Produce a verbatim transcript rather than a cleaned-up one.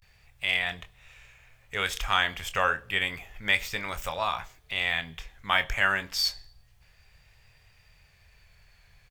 and it was time to start getting mixed in with the law. And my parents